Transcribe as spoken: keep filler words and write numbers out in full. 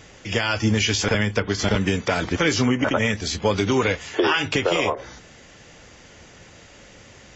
legati necessariamente a questioni ambientali. Presumibilmente si può dedurre anche che